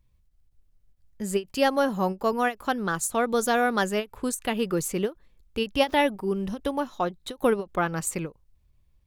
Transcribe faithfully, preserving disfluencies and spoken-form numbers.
যেতিয়া মই হংকঙৰ এখন মাছৰ বজাৰৰ মাজেৰে খোজ কাঢ়ি গৈছিলো তেতিয়া তাৰ গোন্ধটো মই সহ্য কৰিব পৰা নাছিলো।